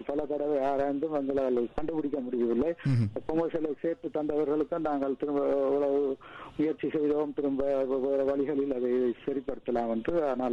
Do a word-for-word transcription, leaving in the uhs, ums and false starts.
பல தடவை ஆராய்ந்தும் எங்களால் கண்டுபிடிக்க முடியவில்லை. கொமர்ஷியலை சேர்த்து தந்தவர்களுக்கும் நாங்கள் திரும்ப முயற்சி செய்தோம், திரும்ப வேறு வழிகளில் அதை சரிப்படுத்தலாம் என்று. ஆனால்